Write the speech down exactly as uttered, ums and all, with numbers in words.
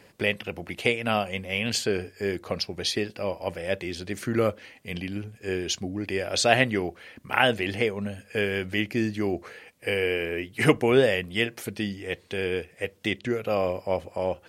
blandt republikanere en anelse øh, kontroversielt at, at være det, så det fylder en lille øh, smule der. Og så er han jo meget velhavende, øh, hvilket jo, øh, jo både er en hjælp, fordi at, øh, at det er dyrt at, at, at